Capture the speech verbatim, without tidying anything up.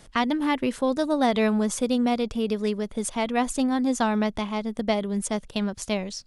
Adam had refolded the letter and was sitting meditatively with his head resting on his arm at the head of the bed when Seth came upstairs.